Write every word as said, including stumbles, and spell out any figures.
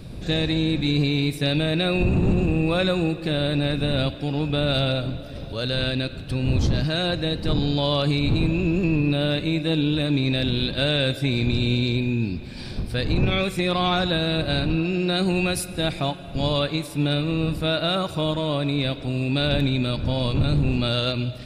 اشتري به ثمنا ولو كان ذا قربى ولا نكتم شهادة الله إنا إذا لمن الآثمين فإن عثر على أنهما استحقا إثما فآخران يقومان مقامهما